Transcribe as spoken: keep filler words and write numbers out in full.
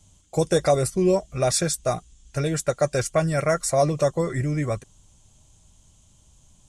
Kote Cabezudo La Sexta telebista kate espainiarrak zabaldutako irudi batean.